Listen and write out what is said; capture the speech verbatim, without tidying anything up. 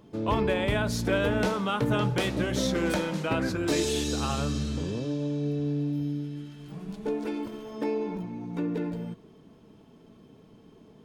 Und der Erste macht dann bitteschön das Licht an.